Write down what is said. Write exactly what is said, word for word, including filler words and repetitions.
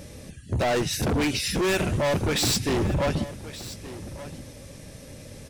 Daeth weithwyr o'r gwesty o